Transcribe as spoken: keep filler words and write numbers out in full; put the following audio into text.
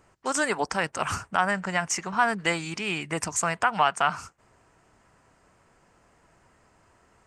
꾸준히 못 하겠더라. 나는 그냥 지금 하는 내 일이 내 적성에 딱 맞아.